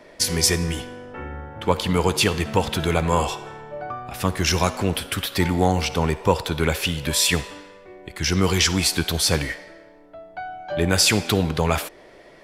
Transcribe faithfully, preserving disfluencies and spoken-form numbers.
mes ennemis, toi qui me retires des portes de la mort, afin que je raconte toutes tes louanges dans les portes de la fille de Sion, et que je me réjouisse de ton salut. Les nations tombent dans la